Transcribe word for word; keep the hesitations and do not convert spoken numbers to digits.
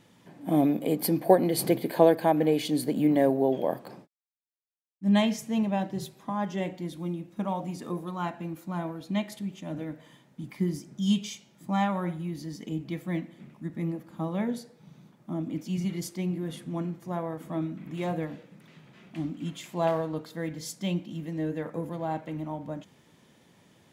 Um, it's important to stick to color combinations that you know will work. The nice thing about this project is when you put all these overlapping flowers next to each other, because each flower uses a different grouping of colors, um, it's easy to distinguish one flower from the other. Um, each flower looks very distinct even though they're overlapping in all bunch.